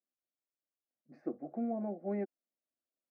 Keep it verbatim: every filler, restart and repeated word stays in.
実は僕もあの翻訳